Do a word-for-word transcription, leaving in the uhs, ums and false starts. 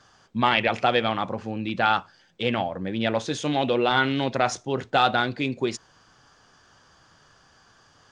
ma in realtà aveva una profondità enorme, quindi allo stesso modo l'hanno trasportata anche in questo